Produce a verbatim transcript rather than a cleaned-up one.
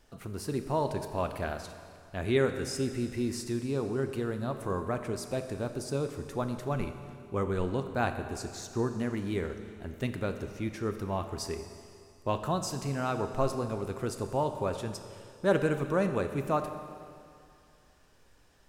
From the City Politics Podcast. Now here at the C P P studio, we're gearing up for a retrospective episode for twenty twenty, where we'll look back at this extraordinary year and think about the future of democracy. While Constantine and I were puzzling over the crystal ball questions, we had a bit of a brainwave. We thought,